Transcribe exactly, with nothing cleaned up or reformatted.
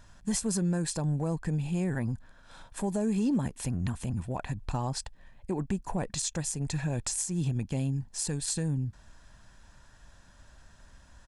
This was a most unwelcome hearing, for though he might think nothing of what had passed, it would be quite distressing to her to see him again so soon.